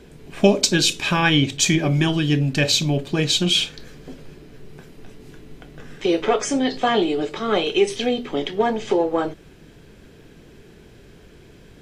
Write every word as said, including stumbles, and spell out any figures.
What is pi to a million decimal places? The approximate value of pi is three point one four one.